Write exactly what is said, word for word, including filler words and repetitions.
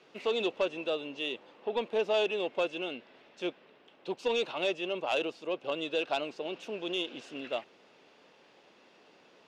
성이 높아진다든지 혹은 폐사율이 높아지는, 즉 독성이 강해지는 바이러스로 변이될 가능성은 충분히 있습니다.